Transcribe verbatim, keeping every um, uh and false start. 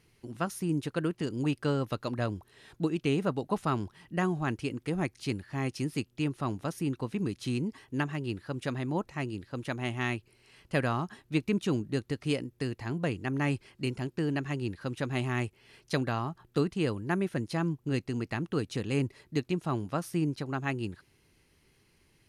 vaccine cho các đối tượng nguy cơ và cộng đồng, Bộ Y tế và Bộ Quốc phòng đang hoàn thiện kế hoạch triển khai chiến dịch tiêm phòng vaccine covid mười chín năm hai nghìn không trăm hai mươi mốt đến hai nghìn không trăm hai mươi hai. Theo đó, việc tiêm chủng được thực hiện từ tháng bảy năm nay đến tháng tư năm hai nghìn không trăm hai mươi hai. Trong đó, tối thiểu năm mươi phần trăm người từ mười tám tuổi trở lên được tiêm phòng vaccine trong năm hai nghìn không trăm hai mươi hai.